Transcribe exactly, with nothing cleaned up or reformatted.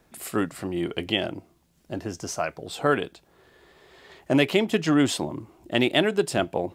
fruit from you again." And his disciples heard it. And they came to Jerusalem, and he entered the temple